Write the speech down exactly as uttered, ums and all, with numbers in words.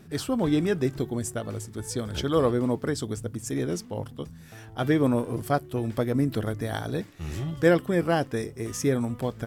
E sua moglie mi ha detto come stava la situazione, cioè loro avevano preso questa pizzeria da asporto, avevano fatto un pagamento rateale, mm-hmm. per alcune rate eh, si erano un po'